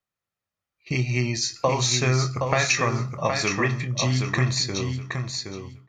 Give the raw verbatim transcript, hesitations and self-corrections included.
He is also he is a patron also of the Refugee Council. Council.